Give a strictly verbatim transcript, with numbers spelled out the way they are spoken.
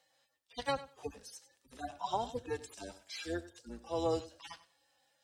check out Quest. We've got all the good stuff, shirts and polos,